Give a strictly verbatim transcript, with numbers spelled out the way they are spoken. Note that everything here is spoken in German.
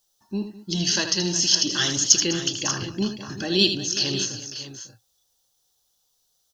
lieferten sich die einstigen Giganten Überlebenskämpfe.